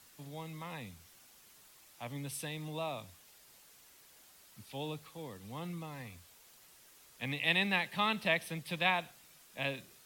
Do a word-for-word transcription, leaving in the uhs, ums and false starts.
of one mind, having the same love, in full accord, one mind. And, and in that context, and to that, uh,